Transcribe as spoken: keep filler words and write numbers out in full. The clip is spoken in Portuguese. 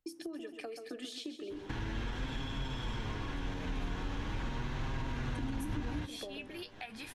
estúdio, que é o Estúdio Ghibli. Ghibli é de